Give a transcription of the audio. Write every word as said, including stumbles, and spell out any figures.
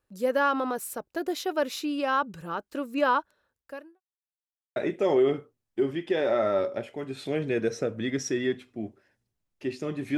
यदा मम सप्तदश वर्षीया भ्रातृव्या कर्ना Então, eu, eu vi que a- as condições, né, dessa briga seria, tipo, questão de vida